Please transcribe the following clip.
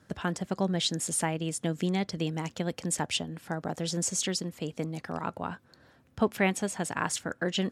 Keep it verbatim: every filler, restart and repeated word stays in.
the Pontifical Mission Society's Novena to the Immaculate Conception for our brothers and sisters in faith in Nicaragua. Pope Francis has asked for urgent